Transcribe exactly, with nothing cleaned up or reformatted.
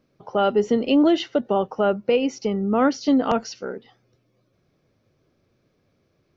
Club is an English football club based in Marston, Oxford.